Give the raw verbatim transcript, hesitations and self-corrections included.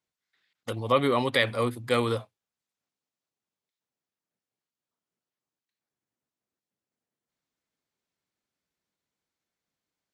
ده الموضوع بيبقى متعب قوي في الجو ده.